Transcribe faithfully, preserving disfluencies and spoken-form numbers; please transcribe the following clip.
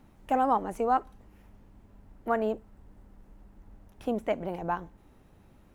แกลองบอกมาสิว่าวันนี้ทีมสเต็ปเป็นยังไงบ้าง